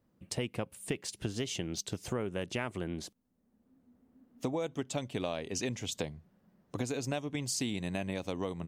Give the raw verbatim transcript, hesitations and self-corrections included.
take up fixed positions to throw their javelins. The word Britunculi is interesting, because it has never been seen in any other Roman